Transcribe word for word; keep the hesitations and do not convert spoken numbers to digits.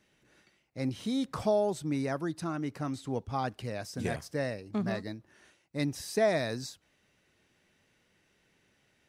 And he calls me every time he comes to a podcast the yeah. next day, mm-hmm. Megan, and says,